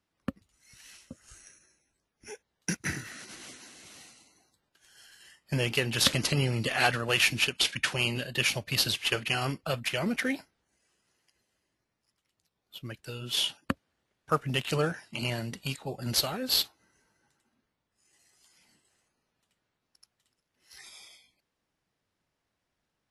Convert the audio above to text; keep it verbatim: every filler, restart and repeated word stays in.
And then again, just continuing to add relationships between additional pieces of, geom of geometry. So make those perpendicular and equal in size.